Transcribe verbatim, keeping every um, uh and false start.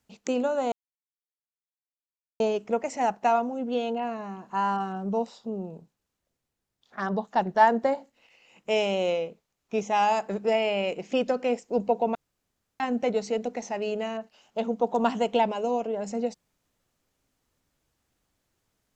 estilo de, eh, creo que se adaptaba muy bien a, a ambos, mm, a ambos cantantes. Eh, quizá eh, Fito, que es un poco más cantante, yo siento que Sabina es un poco más declamador, y a veces yo